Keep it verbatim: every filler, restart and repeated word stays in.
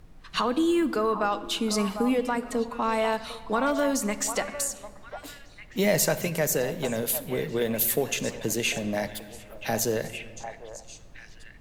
How do you go about choosing who you'd like to acquire? What are those next steps? Yes, I think as a, you know, we're, we're in a fortunate position that as a